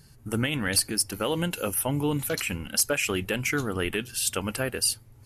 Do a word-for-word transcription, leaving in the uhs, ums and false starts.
The main risk is development of fungal infection, especially denture-related stomatitis.